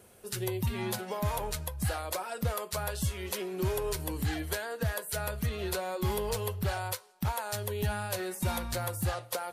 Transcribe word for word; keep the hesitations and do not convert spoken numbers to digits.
Drink do bom, sabadão pra X de novo, vivendo essa vida louca. A minha ressaca só tá